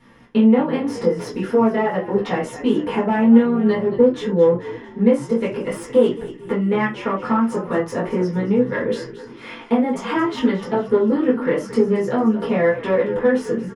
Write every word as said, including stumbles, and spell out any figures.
In no instance before that of which I speak have I known the habitual mystific escape the natural consequence of his manoeuvres, an attachment of the ludicrous to his own character and person.